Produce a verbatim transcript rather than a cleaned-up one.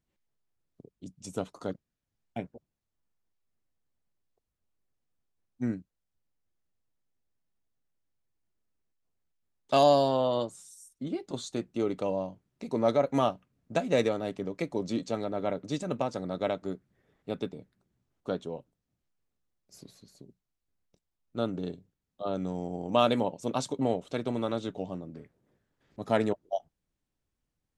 い実は副会、はい。うん。ああ、家としてっていうよりかは、結構長らく、まあ、代々ではないけど、結構じいちゃんが長らく、じいちゃんのばあちゃんが長らくやってて、副会長は。そうそうそう。なんで、あのーまあでも、その足こ、もうふたりともななじゅう後半なんで、まあ、代わりに、